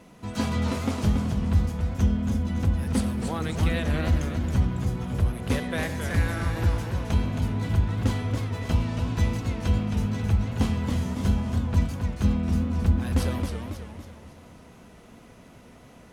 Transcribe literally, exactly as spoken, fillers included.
don't wanna get up, I wanna get back down.